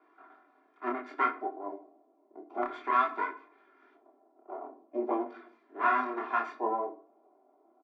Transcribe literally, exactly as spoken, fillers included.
unexpectedly, a catastrophic event while in the hospital